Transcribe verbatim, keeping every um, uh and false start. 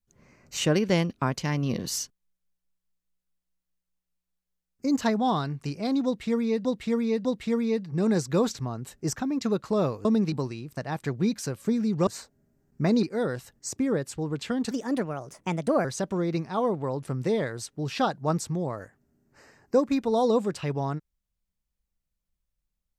Shirley Lin, R T I News. In Taiwan, the annual period period period known as Ghost Month is coming to a close, forming the belief that after weeks of freely roaming many Earth, spirits will return to the underworld, and the door separating our world from theirs will shut once more. Though people all over Taiwan